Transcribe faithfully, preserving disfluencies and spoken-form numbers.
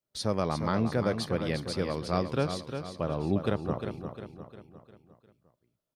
de la manca d'experiència dels altres per al lucre propi.